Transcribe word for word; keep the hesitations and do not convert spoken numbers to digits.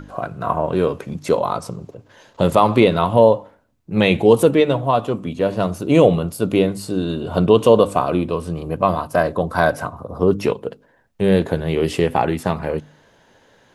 团，然后又有啤酒啊什么的，很方便。然后美国这边的话就比较像是，因为我们这边是很多州的法律都是你没办法在公开的场合喝酒的，因为可能有一些法律上还有